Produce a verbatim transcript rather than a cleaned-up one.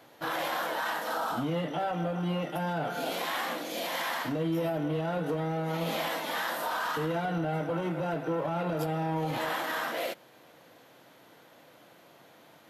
မြင်အပ်မမြင်အပ်နေရများစွာတရားနာပရိသတ်တို့အား၎င်း